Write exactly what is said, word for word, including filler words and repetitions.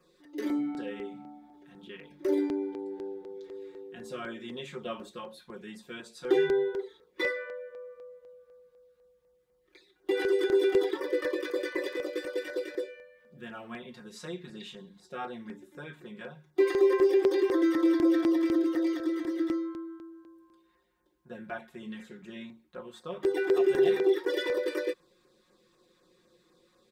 D, and G. And so the initial double stops were these first two. Then I went into the C position, starting with the third finger, then back to the initial G double stop, up the neck,